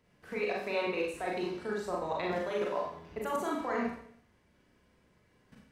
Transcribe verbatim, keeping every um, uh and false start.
create a fan base by being personable and relatable. It's also important